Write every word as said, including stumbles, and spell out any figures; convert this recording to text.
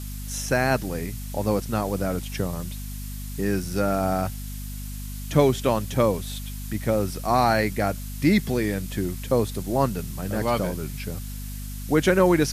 sadly, although it's not without its charms, is uh, Toast on Toast, because I got deeply into Toast of London, my next television it. show, which I know we discussed